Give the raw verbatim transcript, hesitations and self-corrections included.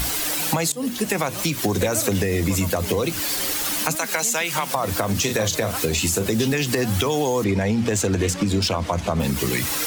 Mai sunt câteva tipuri de astfel de vizitatori. Asta ca să ai habar cam ce te așteaptă și să te gândești de două ori înainte să le deschizi ușa apartamentului.